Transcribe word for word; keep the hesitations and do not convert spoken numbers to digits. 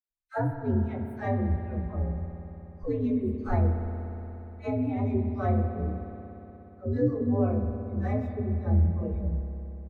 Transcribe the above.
Hustling kept silence for a while, pulling in his pipe, then added quietly, "A little more, and I shouldn't have done for him."